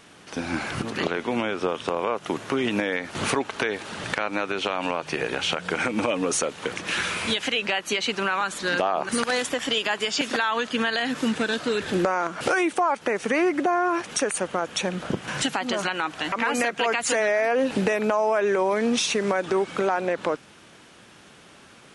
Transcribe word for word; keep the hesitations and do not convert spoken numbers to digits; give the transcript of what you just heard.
Legume, zarzavaturi, pâine, fructe, carnea deja am luat ieri, așa că nu am lăsat pe. E frig, ați ieșit dumneavoastră? Da. Nu vă este frig? Ați ieșit la ultimele cumpărături? Da. E foarte frig, dar ce să facem? Ce faceți da. la noapte? Am un nepoțel de nouă luni și mă duc la nepoțel.